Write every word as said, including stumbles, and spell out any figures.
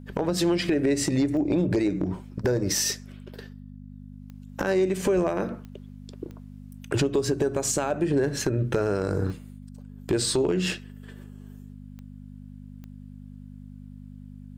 Mas vocês vão escrever esse livro em grego, dane-se. Aí ele foi lá, juntou setenta sábios, né? setenta pessoas.